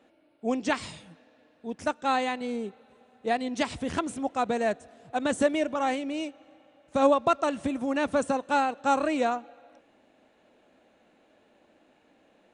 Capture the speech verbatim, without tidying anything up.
ونجح وتلقى يعني يعني نجح في خمس مقابلات. أما سمير إبراهيمي فهو بطل في المنافسة القارية.